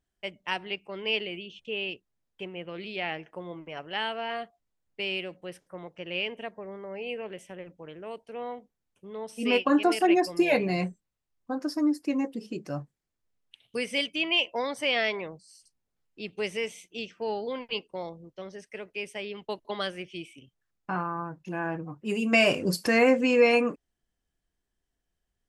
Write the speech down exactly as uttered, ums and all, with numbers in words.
eh, hablé con él, le dije que me dolía el cómo me hablaba, pero pues como que le entra por un oído, le sale por el otro, no Dime, sé, ¿qué me ¿cuántos años tiene? recomiendas? ¿Cuántos años tiene tu hijito? Pues él tiene once años y pues es hijo único, entonces creo que es ahí un poco más difícil. Ah, claro. Y dime, ¿ustedes viven